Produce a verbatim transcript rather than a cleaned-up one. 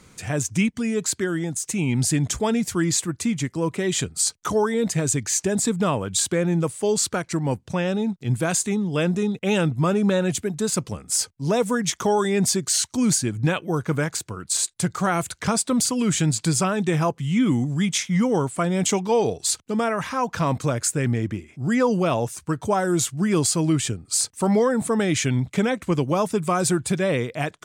has deeply experienced teams in twenty-three strategic locations. Corient has extensive knowledge spanning the full spectrum of planning, investing, lending, and money management disciplines. Leverage Corient's exclusive network of experts to craft custom solutions designed to help you reach your financial goals, no matter how complex they may be. Real wealth requires real solutions. For more information, connect with a wealth advisor today at